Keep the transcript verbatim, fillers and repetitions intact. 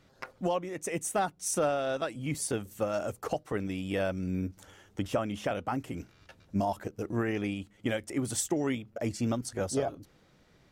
Well, I mean, it's it's that uh, that use of uh, of copper in the um, the Chinese shadow banking market that really, you know, it, it was a story eighteen months ago. So yeah.